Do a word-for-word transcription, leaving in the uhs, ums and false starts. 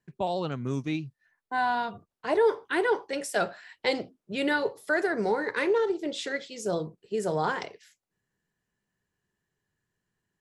ball in a movie? Uh, I don't, I don't think so. And, you know, furthermore, I'm not even sure he's a, he's alive.